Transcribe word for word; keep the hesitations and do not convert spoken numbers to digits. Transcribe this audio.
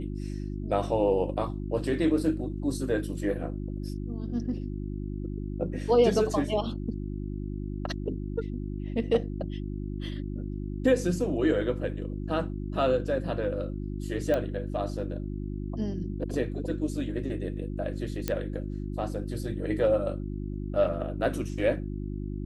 然后啊，我绝对不是故故事的主角哈。嗯，我有个朋友，确实是我有一个朋友，他他的在他的学校里面发生的，嗯，而且这故事有一点点年代，就学校有一个发生，就是有一个呃男主角，